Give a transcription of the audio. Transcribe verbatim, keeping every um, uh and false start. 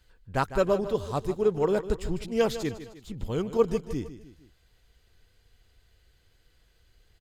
ডাক্তারবাবু তো হাতে করে বড় একটা ছুঁচ নিয়ে আসছেন, কি ভয়ঙ্কর দেখতে।